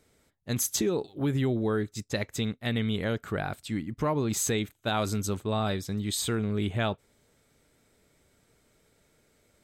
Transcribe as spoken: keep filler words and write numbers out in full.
And still, with your work detecting enemy aircraft, you, you probably saved thousands of lives, and you certainly helped